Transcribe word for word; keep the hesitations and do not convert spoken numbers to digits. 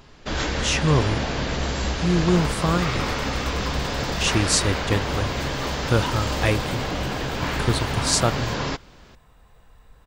"Surely you will find it," she said gently, her heart aching because of the sudden